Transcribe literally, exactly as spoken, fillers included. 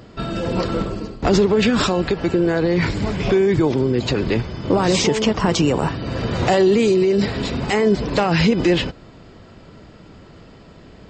Azərbaycan xalqı bu günləri böyük oğlunu itirdi. Lalə Şövkət Hacıyeva. əlli ilin ən dahi bir